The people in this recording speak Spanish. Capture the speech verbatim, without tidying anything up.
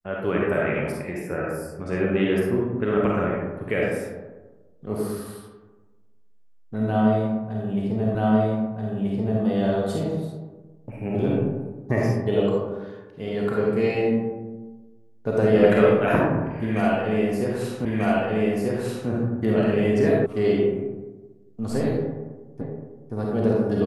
a tu ventana, digamos que estás, no sé dónde vives tú, pero un apartamento, ¿tú qué haces? Uf, una nave, alienígena en nave, alienígena en medio de la noche. Ujú. Hello. Qué loco. Eh, yo creo que trataría Me quedo- de ah, filmar evidencia, filmar evidencia, filmar evidencia que, no sé, que me traten de